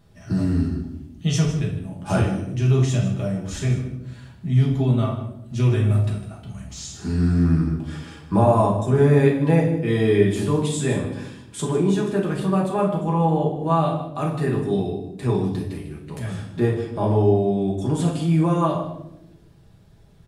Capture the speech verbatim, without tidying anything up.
うん、飲食店の、はい、受動喫煙の害を防ぐ有効な条例になっているんだと思います。うん、まあこれね、えー、受動喫煙、その飲食店とか人が集まるところはある程度こう手を打てていると、はい、で、あのー、この先は